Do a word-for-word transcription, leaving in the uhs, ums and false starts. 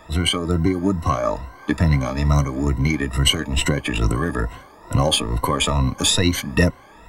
or so there'd be a wood pile, depending on the amount of wood needed for certain stretches of the river, and also, of course, on a safe depth